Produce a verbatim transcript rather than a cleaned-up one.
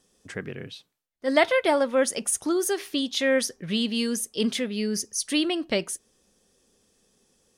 contributors. The letter delivers exclusive features, reviews, interviews, streaming picks,